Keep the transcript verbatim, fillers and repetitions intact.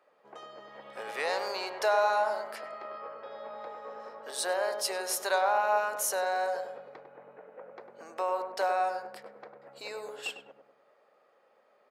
Wiem i tak, że cię stracę, bo tak już